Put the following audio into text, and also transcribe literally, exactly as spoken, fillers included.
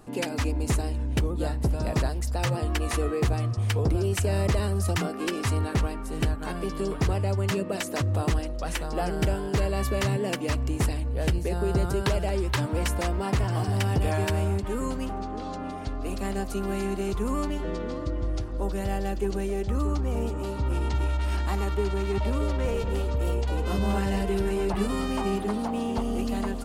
Girl, give me sign. Yeah, the gangsta wine is so refine. This your dance, I'm a gaze in a crime. Happy to mother when you bust up a wine. London girl as well, I love your design. Make with it together, you can rest on my time. I love the way you do me. The kind of thing where you they do me. Oh girl, I love the way you do me. I love the way you do me. Mama, I love the way you do me. They do me. The kind of